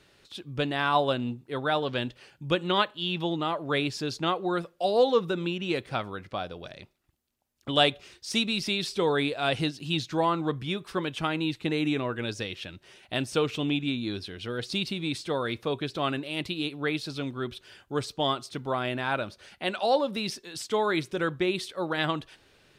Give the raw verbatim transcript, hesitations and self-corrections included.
banal and irrelevant, but not evil, not racist, not worth all of the media coverage, by the way. Like C B C's story, uh, his he's drawn rebuke from a Chinese-Canadian organization and social media users, or a C T V story focused on an anti-racism group's response to Bryan Adams. And all of these stories that are based around